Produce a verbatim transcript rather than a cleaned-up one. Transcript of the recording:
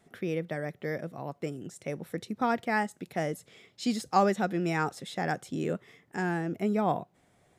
creative director of all things Table for Two podcast, because she's just always helping me out. So shout out to you. Um, and y'all,